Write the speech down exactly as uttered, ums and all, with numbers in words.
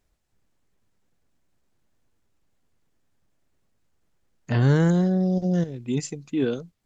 Ah, tiene sentido.